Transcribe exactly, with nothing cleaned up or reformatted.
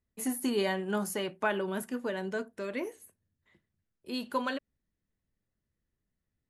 existirían, no sé, palomas que fueran doctores. ¿Y cómo le